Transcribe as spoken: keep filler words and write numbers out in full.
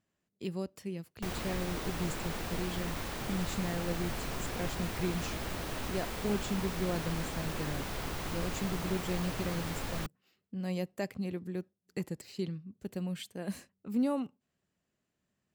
И вот я включаю «Убийство в Париже» и начинаю ловить страшный кринж. Я очень люблю Адама Сэндлера, я очень люблю Дженнифер Энистон, но я так не люблю этот фильм, потому что в нем